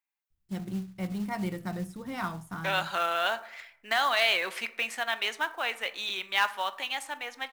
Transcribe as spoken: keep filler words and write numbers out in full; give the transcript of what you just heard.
É, brin- é brincadeira, sabe? É surreal, sabe? Aham. Não, é, eu fico pensando a mesma coisa. E minha avó tem essa mesma